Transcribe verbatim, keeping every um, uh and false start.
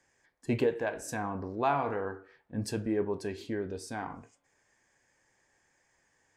to get that sound louder and to be able to hear the sound.